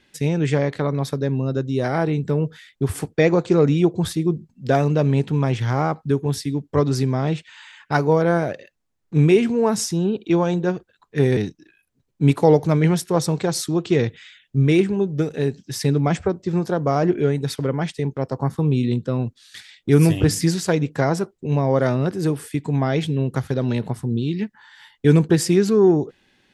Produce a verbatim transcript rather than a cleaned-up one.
sendo, já é aquela nossa demanda diária, então eu fo- pego aquilo ali, eu consigo dar andamento mais rápido, eu consigo produzir mais. Agora, mesmo assim, eu ainda é, me coloco na mesma situação que a sua, que é, mesmo dan- é, sendo mais produtivo no trabalho, eu ainda sobra mais tempo para estar com a família. Então, eu não Sim. preciso sair de casa uma hora antes, eu fico mais no café da manhã com a família. Eu não preciso